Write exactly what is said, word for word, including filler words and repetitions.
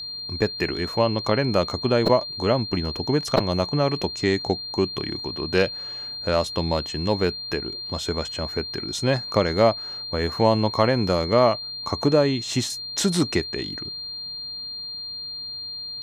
ベッテル エフワン のカレンダー拡大はグランプリの特別感がなくなると警告ということで、アストンマーチンのベッテル、まあ、セバスチャン・フェッテルですね、彼が エフワン のカレンダーが拡大し続けている